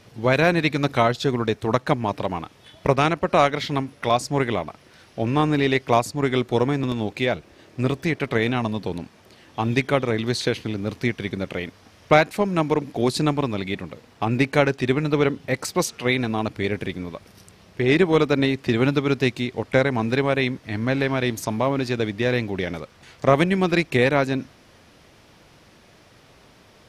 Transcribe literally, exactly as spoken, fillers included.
വരാനിരിക്കുന്ന കാഴ്ചകളുടെ തുടക്കം മാത്രമാണ്. പ്രധാനപ്പെട്ട ആകർഷണം ക്ലാസ് മുറികളാണ്. ഒന്നാം നിലയിലെ ക്ലാസ് മുറികൾ പുറമേ നിന്ന് നോക്കിയാൽ നിർത്തിയിട്ട ട്രെയിനാണെന്ന് തോന്നും. അന്തിക്കാട് റെയിൽവേ സ്റ്റേഷനിൽ നിർത്തിയിട്ടിരിക്കുന്ന ട്രെയിൻ. പ്ലാറ്റ്ഫോം നമ്പറും കോച്ച് നമ്പറും നൽകിയിട്ടുണ്ട്. അന്തിക്കാട് തിരുവനന്തപുരം എക്സ്പ്രസ് ട്രെയിൻ എന്നാണ് പേരിട്ടിരിക്കുന്നത്. പേര് പോലെ തന്നെ തിരുവനന്തപുരത്തേക്ക് ഒട്ടേറെ മന്ത്രിമാരെയും എം എൽ എമാരെയും സംഭാവന ചെയ്ത വിദ്യാലയം കൂടിയാണിത്. റവന്യൂ മന്ത്രി കെ രാജൻ